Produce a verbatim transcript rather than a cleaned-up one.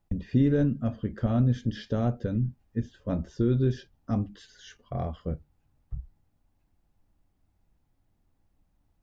In vielen afrikanischen Staaten ist Französisch Amtssprache.